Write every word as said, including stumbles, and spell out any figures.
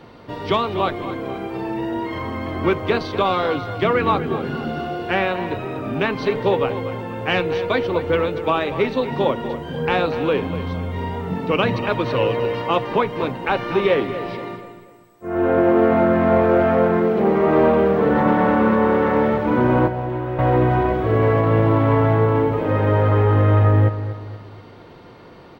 John Larkin, with guest stars Gary Lockwood and Nancy Kovac, and special appearance by Hazel Court as Liz. Tonight's episode, Appointment at Liège.